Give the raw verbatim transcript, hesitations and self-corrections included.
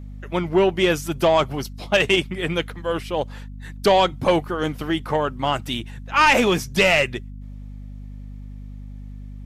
when Wilby as the dog was playing in the commercial dog poker and three-card Monty. I was dead.